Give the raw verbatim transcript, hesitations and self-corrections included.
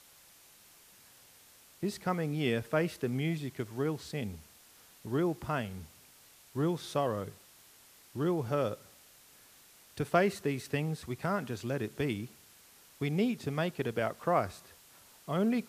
This coming year, face the music of real sin, real pain, real sorrow, real hurt. To face these things, we can't just let it be. We need to make it about Christ. Only